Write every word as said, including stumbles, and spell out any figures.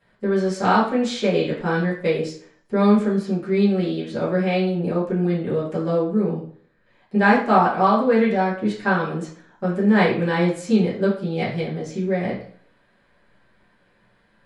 There was a softened shade upon her face, thrown from some green leaves overhanging the open window of the low room, and I thought all the way to Doctors' Commons of the night when I had seen it looking at him as he read.